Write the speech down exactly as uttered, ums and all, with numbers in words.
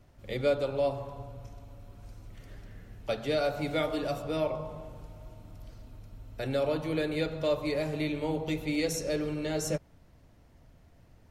عباد الله، قد جاء في بعض الأخبار أن رجلا يبقى في أهل الموقف يسأل الناس